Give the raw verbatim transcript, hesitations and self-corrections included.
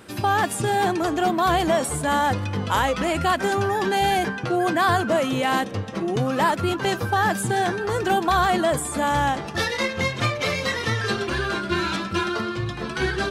Față mândru m-ai lăsat, ai plecat în lume cu un alt băiat, cu lacrimi pe față mândru m-ai lăsat.